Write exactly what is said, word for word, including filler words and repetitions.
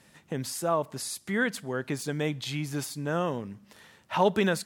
himself. The Spirit's work is to make Jesus known, helping us